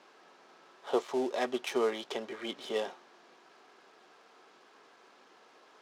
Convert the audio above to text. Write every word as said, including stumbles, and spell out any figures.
Her full obituary can be read here.